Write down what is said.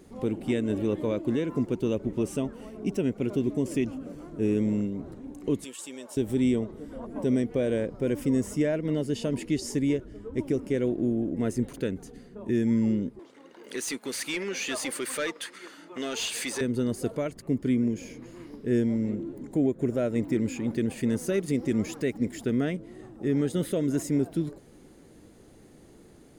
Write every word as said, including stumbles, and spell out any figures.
Paroquiana de Vila Cova da Colheira, como para toda a população e também para todo o concelho. Um, outros investimentos haveriam também para, para financiar, mas nós achámos que este seria aquele que era o, o mais importante. Um, assim o conseguimos, assim foi feito. Nós fizemos a nossa parte, cumprimos um, com o acordado em termos, em termos financeiros, em termos técnicos também, mas não só, mas acima de tudo